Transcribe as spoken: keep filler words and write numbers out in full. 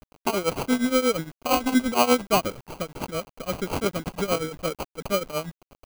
a two year and five hundred dollars bonus.